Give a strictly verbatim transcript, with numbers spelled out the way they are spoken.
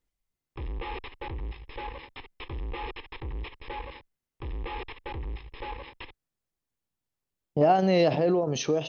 يعني حلوة مش وحشة.